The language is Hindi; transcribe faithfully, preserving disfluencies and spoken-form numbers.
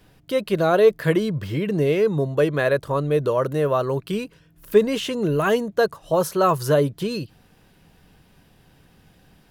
के किनारे खड़ी भीड़ ने मुंबई मैराथन में दौड़ने वालों की फ़िनिशिंग लाइन तक हौसला अफ़ज़ाई की।